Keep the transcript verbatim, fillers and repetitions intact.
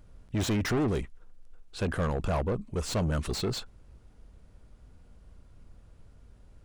"You see, truly," said Colonel Talbot with some emphasis.